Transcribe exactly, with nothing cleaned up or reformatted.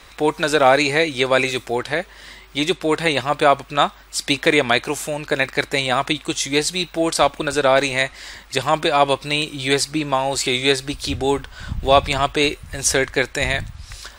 Port नज़र आ रही है, ये वाली जो पोर्ट है, ये जो पोर्ट है यहाँ पे आप अपना स्पीकर या माइक्रोफोन कनेक्ट करते हैं। यहाँ पे कुछ यूएसबी पोर्ट्स आपको नज़र आ रही हैं जहाँ पे आप अपनी यूएसबी माउस या यूएसबी कीबोर्ड वो आप यहाँ पे इंसर्ट करते हैं।